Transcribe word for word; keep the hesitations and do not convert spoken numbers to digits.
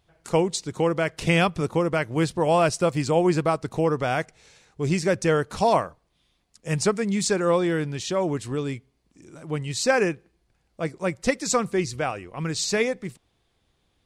coach, the quarterback camp, the quarterback whisper, all that stuff. He's always about the quarterback. Well, he's got Derek Carr. And something you said earlier in the show, which really, when you said it, like, like take this on face value. I'm going to say it before.